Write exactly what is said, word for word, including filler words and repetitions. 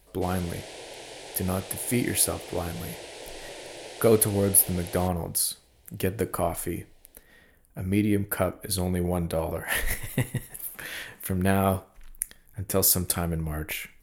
blindly. Do not defeat yourself blindly. Go towards the McDonald's. Get the coffee. A medium cup is only one dollar. From now until sometime in March.